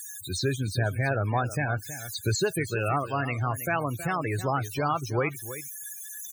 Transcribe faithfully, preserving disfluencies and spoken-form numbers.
Decisions have had on Montana, specifically outlining how Fallon County has lost jobs, wage